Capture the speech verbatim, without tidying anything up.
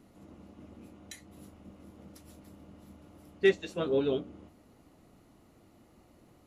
Taste this one, Olong.